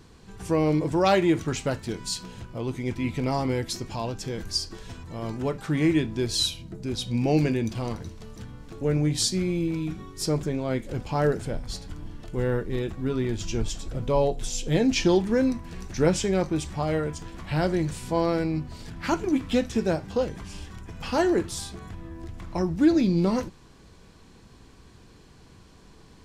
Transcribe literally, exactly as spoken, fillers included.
from a variety of perspectives, uh, looking at the economics, the politics, uh, what created this, this moment in time. When we see something like a Pirate Fest, where it really is just adults and children dressing up as pirates, having fun, how did we get to that place? Pirates are really not